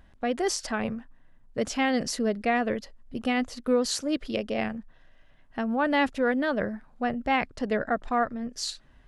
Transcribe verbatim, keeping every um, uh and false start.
By this time, the tenants who had gathered began to grow sleepy again, and one after another went back to their apartments.